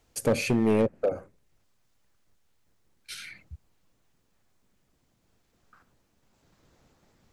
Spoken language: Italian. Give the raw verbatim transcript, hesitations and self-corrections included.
Sta scimmietta.